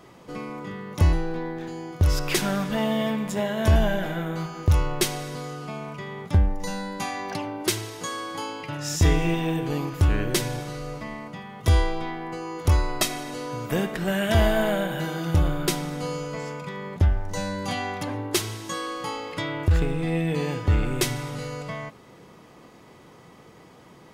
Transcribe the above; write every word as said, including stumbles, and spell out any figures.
It's coming down. Sailing through the clouds, clearly